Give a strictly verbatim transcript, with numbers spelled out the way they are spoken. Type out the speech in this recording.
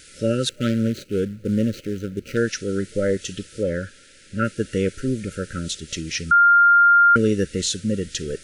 clause plainly stood, the ministers of the Church were required to declare, not that they approved of her Constitution, merely that they submitted to it.